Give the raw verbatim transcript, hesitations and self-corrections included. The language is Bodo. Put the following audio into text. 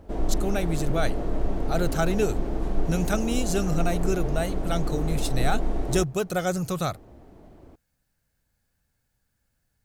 खौ नायबिजिरबाय आरो थारैनो नोंथांनि जों होनाय गोरोबनाय रांखौ नेवसिनाया जोबोद रागा जोंथावथार।